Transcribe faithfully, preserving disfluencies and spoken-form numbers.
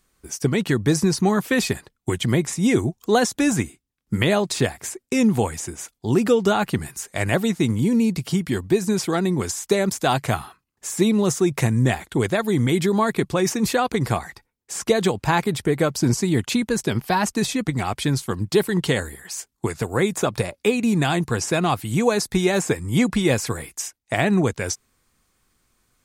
is to make your business more efficient, which makes you less busy. Mail checks, invoices, legal documents, and everything you need to keep your business running with Stamps dot com. Seamlessly connect with every major marketplace and shopping cart. Schedule package pickups and see your cheapest and fastest shipping options from different carriers, with rates up to eighty-nine percent off U S P S and U P S rates. And with this